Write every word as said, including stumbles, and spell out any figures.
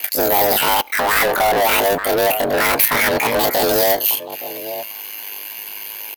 कि नहीं है। आवाम को लाने के लिए खिदमत फराहम करने के लिए